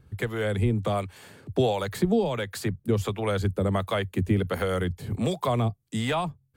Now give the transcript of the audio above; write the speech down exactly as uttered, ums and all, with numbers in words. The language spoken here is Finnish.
kevyeen hintaan puoleksi vuodeksi, jossa tulee sitten nämä kaikki tilpehöörit mukana ja